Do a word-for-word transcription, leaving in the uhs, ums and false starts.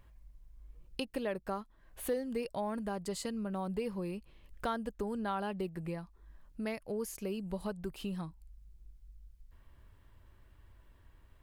ਇੱਕ ਲੜਕਾ ਫ਼ਿਲਮ ਦੇ ਆਉਣ ਦਾ ਜਸ਼ਨ ਮਨਾਉਂਦੇ ਹੋਏ ਕੰਧ ਤੋਂ ਨਾਲਾਂ ਡਿੱਗ ਗਿਆ। ਮੈਂ ਉਸ ਲਈ ਬਹੁਤ ਦੁਖੀ ਹਾਂ।